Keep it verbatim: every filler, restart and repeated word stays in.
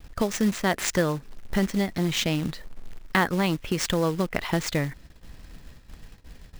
Coulson sat still, penitent and ashamed. At length he stole a look at Hester.